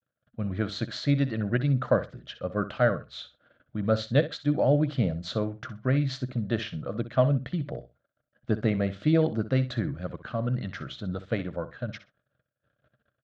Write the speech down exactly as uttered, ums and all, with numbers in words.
When we have succeeded in ridding Carthage of her tyrants, we must next do all we can so to raise the condition of the common people, that they may feel that they too have a common interest in the fate of our country.